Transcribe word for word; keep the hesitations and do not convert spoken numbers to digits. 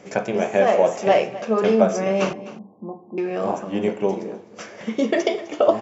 cutting my hair for ten, like clothing ten plus brand material. Ah, Uniqlo. Uniqlo.